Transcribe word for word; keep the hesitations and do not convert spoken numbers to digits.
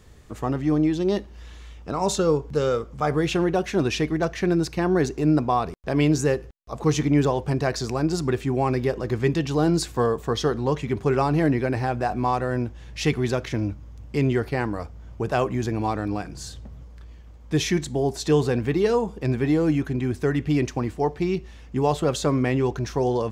in front of you when using it. And also the vibration reduction or the shake reduction in this camera is in the body. That means that, of course, you can use all of Pentax's lenses, but if you want to get like a vintage lens for, for a certain look, you can put it on here and you're going to have that modern shake reduction in your camera without using a modern lens. This shoots both stills and video. In the video, you can do thirty P and twenty-four P. You also have some manual control of